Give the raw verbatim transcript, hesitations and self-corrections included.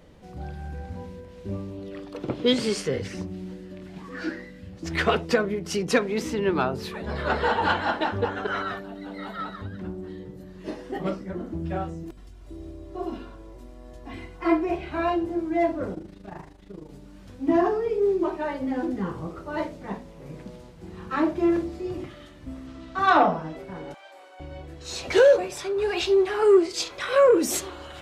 Whose is this? It's called W T W Cinemas. Oh. And behind the reverence factor, knowing what I know now, quite frankly, I don't see how I can. Shit, Grace, I knew it. He knows. She knows.